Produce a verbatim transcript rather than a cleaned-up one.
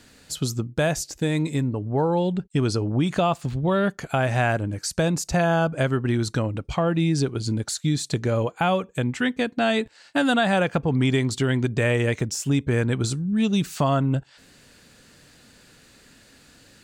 This was the best thing in the world. It was a week off of work. I had an expense tab. Everybody was going to parties. It was an excuse to go out and drink at night. And then I had a couple meetings during the day I could sleep in. It was really fun.